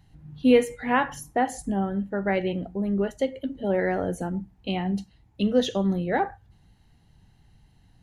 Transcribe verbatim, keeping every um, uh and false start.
He is perhaps best known for writing "Linguistic Imperialism" and "English Only Europe?